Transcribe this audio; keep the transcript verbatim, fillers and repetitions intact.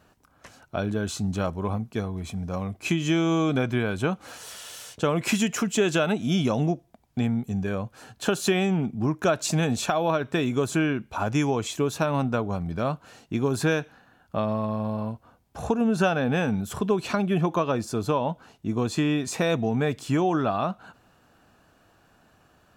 알잘신잡으로 함께하고 계십니다. 오늘 퀴즈 내드려야죠. 자, 오늘 퀴즈 출제자는 이영국님인데요. 첫째인 물가치는 샤워할 때 이것을 바디워시로 사용한다고 합니다. 이것의 어, 포름산에는 소독 향균 효과가 있어서 이것이 새 몸에 기어올라